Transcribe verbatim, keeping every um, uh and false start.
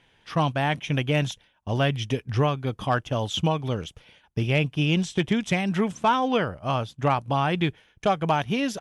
Trump action against alleged drug cartel smugglers. The Yankee Institute's Andrew Fowler uh, dropped by to talk about his